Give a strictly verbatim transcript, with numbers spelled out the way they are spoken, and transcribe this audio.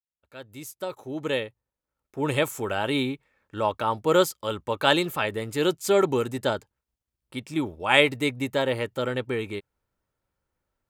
म्हाका दिसता खूब रे, पूण हे फुडारी लोकांपरस अल्पकालीन फायद्यांचेरच चड भर दितात. कितली वायट देख दिता रे हे तरणे पिळगेक.